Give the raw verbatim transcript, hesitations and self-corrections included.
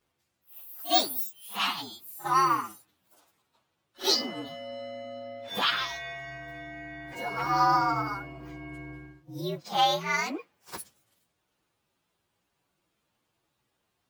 四三三并在dog U K hun